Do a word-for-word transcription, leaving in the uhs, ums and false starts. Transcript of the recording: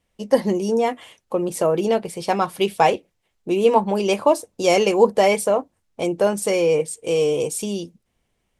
en línea con mi sobrino que se llama Free Fire. Vivimos muy lejos y a él le gusta eso. Entonces, eh, sí.